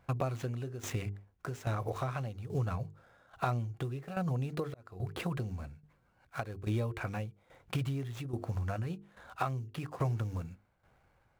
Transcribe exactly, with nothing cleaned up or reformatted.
बारजों लोगोसे गोसा अखा हानायनि उनाव आं दुगैग्रा न'नि दरजाखौ खेवदोंमोन आरो बैयाव थानाय गिदिर जिबौखौ नुनानै आं गिख्रंदोंमोन।